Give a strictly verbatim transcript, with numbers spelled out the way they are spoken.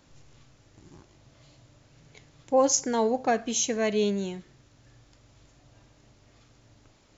пост наука о пищеварении